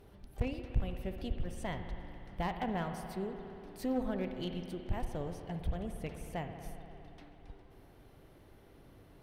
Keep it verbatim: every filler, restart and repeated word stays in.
three point five zero percent. That amounts to two hundred eighty-two pesos and twenty-six cents.